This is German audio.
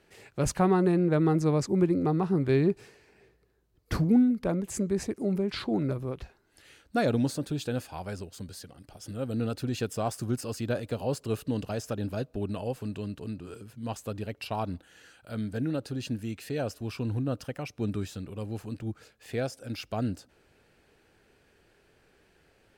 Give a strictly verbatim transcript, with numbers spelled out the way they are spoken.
Was kann man denn, wenn man sowas unbedingt mal machen will, tun, damit es ein bisschen umweltschonender wird? Naja, du musst natürlich deine Fahrweise auch so ein bisschen anpassen. Ne? Wenn du natürlich jetzt sagst, du willst aus jeder Ecke rausdriften und reißt da den Waldboden auf und, und, und machst da direkt Schaden. Ähm, wenn du natürlich einen Weg fährst, wo schon hundert Treckerspuren durch sind oder wo und du fährst entspannt,